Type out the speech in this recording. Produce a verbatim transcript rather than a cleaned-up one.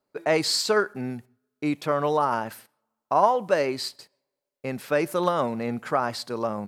a certain eternal life, all based in faith alone, in Christ alone.